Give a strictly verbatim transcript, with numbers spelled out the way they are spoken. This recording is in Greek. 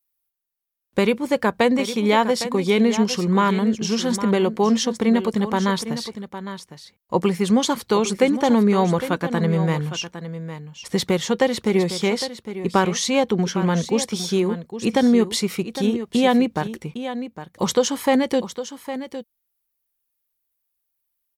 Περίπου δεκαπέντε χιλιάδες οικογένειες μουσουλμάνων ζούσαν στην Πελοπόννησο πριν από την Επανάσταση. Ο πληθυσμός αυτός δεν ήταν ομοιόμορφα κατανεμημένος. Στις περισσότερες περιοχές, η παρουσία του μουσουλμανικού στοιχείου ήταν μειοψηφική ή ανύπαρκτη. Ωστόσο φαίνεται ότι